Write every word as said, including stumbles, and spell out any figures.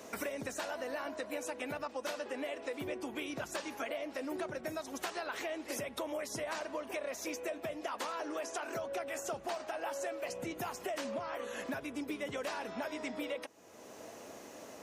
Frente, sal adelante, piensa que nada podrá detenerte. Vive tu vida, sé diferente, nunca pretendas gustarle a la gente. Sé como ese árbol que resiste el vendaval, o esa roca que soporta las embestidas del mar. Nadie te impide llorar, nadie te impide